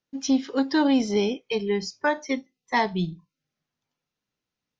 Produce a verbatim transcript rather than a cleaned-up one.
L'espèce autorisée est le Spotted tabby.